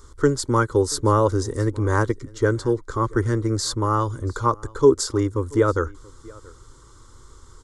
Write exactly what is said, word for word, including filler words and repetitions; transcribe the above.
Prince Michael smiled his enigmatic, gentle, comprehending smile and caught the coat sleeve of the other.